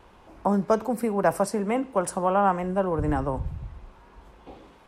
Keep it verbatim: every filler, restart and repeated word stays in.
On pot configurar fàcilment qualsevol element de l'ordinador.